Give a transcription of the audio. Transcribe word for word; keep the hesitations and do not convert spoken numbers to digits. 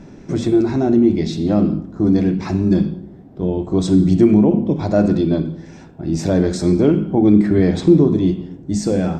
보시는 하나님이 계시면 그 은혜를 받는, 또 그것을 믿음으로 또 받아들이는 이스라엘 백성들 혹은 교회 성도들이 있어야